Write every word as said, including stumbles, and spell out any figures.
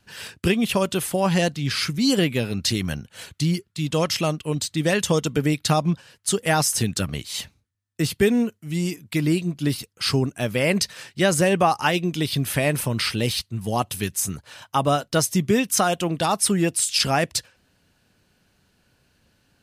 bringe ich heute vorher die schwierigeren Themen, die die Deutschland und die Welt heute bewegt haben, zuerst hinter mich. Ich bin, wie gelegentlich schon erwähnt, ja selber eigentlich ein Fan von schlechten Wortwitzen. Aber dass die Bild-Zeitung dazu jetzt schreibt,